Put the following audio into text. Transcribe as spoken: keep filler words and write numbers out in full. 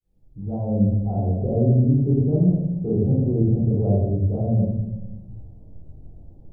giant uh, Kelly system. So essentially, think of like a giant